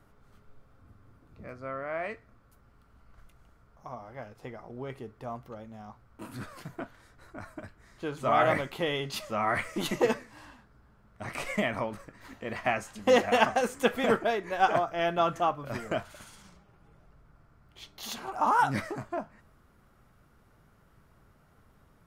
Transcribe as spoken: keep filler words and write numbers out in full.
You guys alright? Oh, I gotta take a wicked dump right now. Just Sorry. right on the cage. Sorry. I can't hold it. It has to be It now. has to be right now and on top of you. Shut up!